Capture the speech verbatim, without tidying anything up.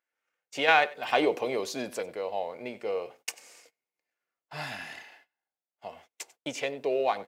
其他还有朋友是整个吼那个，唉，哦，一千多万